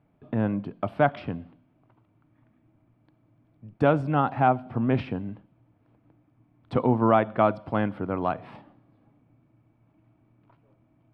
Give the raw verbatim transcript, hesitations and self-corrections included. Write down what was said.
and affection does not have permission to override God's plan for their life.